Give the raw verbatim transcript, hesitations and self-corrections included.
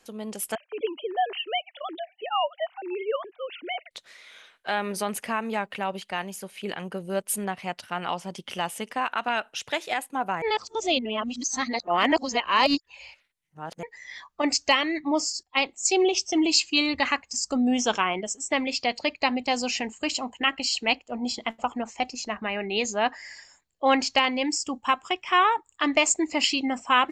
Zumindest, dass sie den Kindern schmeckt und dass sie auch der Familie und so schmeckt. Ähm, sonst kam ja, glaube ich, gar nicht so viel an Gewürzen nachher dran, außer die Klassiker. Aber sprech erst mal weiter. Warte. Und dann muss ein ziemlich, ziemlich viel gehacktes Gemüse rein. Das ist nämlich der Trick, damit er so schön frisch und knackig schmeckt und nicht einfach nur fettig nach Mayonnaise. Und da nimmst du Paprika, am besten verschiedene Farben.